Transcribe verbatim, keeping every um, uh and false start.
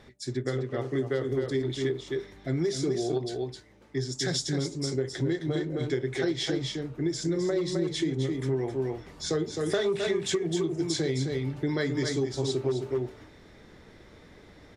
to develop our Blue Belt Hill dealership. And this and award, this award is a testament, testament to their commitment, commitment and dedication, dedication, and it's an amazing, amazing achievement, achievement for all. For all. So, so thank, thank you to all of the team who made this all possible.